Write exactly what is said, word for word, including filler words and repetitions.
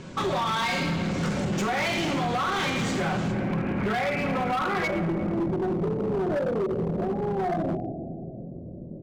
Line, dragging the line stuff, dragging the line.